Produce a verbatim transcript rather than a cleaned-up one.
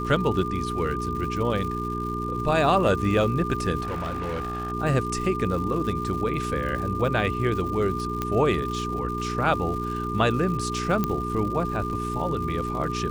trembled at these words and rejoined, By Allah the Omnipotent, O my lord, I have taken a loathing to wayfare, and when I hear the words voyage or travel, my limbs tremble for what hath befallen me of hardship.